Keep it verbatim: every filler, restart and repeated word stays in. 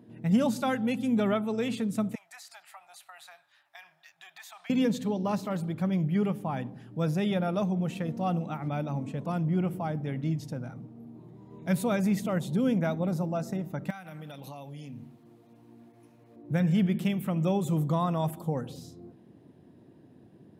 And he'll start making the revelation something distant from this person. And the disobedience to Allah starts becoming beautified. وَزَيَّنَ لَهُمُ الشَّيْطَانُ أَعْمَالَهُم. Shaitan beautified their deeds to them. And so as he starts doing that, what does Allah say? فَكَانَ مِنَ الْغَاوِينَ. Then he became from those who've gone off course.